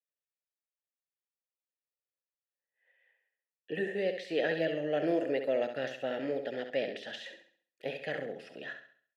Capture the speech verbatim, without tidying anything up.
Lyhyeksi ajellulla nurmikolla kasvaa muutama pensas, ehkä ruusuja.